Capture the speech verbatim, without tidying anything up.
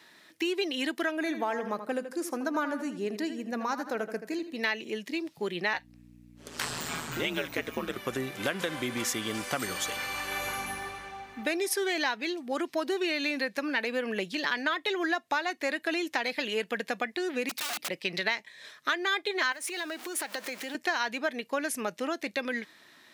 தீவின் இருபுறங்களில் வாழும் மக்களுக்கு சொந்தமானது என்று இந்த மாத தொடக்கத்தில் பினாலி எல்த்ரீம் கூறினார். நீங்கள் கேட்டுக்கொண்டிருப்பது லண்டன் பிபிசியின் தமிழோசை. வெனிசுவேலாவில் ஒரு பொது வேலைநிறுத்தம் நடைபெறும் நிலையில் அந்நாட்டில் உள்ள பல தெருக்களில் தடைகள் ஏற்படுத்தப்பட்டு வெறிச்சோடி கிடக்கின்றன. அந்நாட்டின் அரசியலமைப்பு சட்டத்தை திருத்த அதிபர் நிக்கோலஸ் மதுரோ திட்டமில்